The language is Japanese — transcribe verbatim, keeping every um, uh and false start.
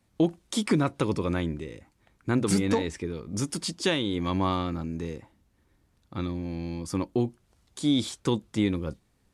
大きくなったことがないんで何とも言えないですけど、ずっとちっちゃいままなんで、あのー、その大きい人っていうのが